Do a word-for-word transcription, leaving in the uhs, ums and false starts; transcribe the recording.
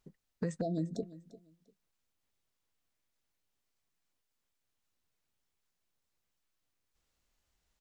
Justamente.